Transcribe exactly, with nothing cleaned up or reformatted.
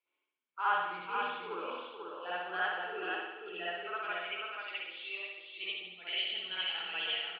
Els distints colors, la forada i la seva persecució li confereixen una gran bellesa.